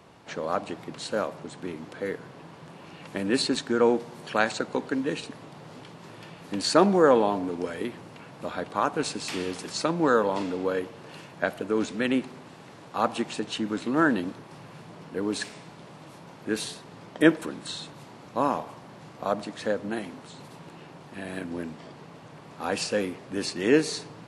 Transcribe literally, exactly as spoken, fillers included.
The object itself was being paired. And this is good old classical conditioning. And somewhere along the way, the hypothesis is that somewhere along the way, after those many objects that she was learning, there was this inference, ah, objects have names. And when I say this is